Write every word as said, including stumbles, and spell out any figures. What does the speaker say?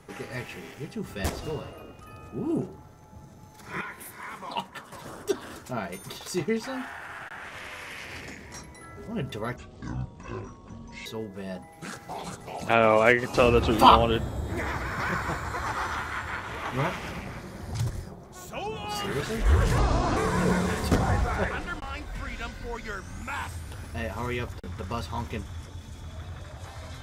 Okay, actually, you're too fast. Go away. Ooh. Oh. Alright, seriously? I want to direct so bad. I know, I can tell that's what Fuck. you wanted. What? Seriously? Undermine freedom for your master. Hey, hurry up, the, the bus honking.